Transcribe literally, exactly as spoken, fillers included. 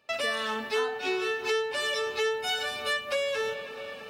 Down, up.